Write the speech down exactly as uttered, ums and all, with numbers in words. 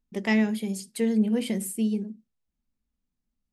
的干扰选就是你会选 C 呢？